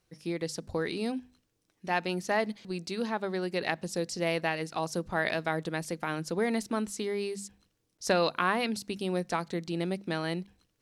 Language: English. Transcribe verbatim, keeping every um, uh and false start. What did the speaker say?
We're here to support you. That being said, we do have a really good episode today that is also part of our Domestic Violence Awareness Month series. So I am speaking with Doctor Dina McMillan.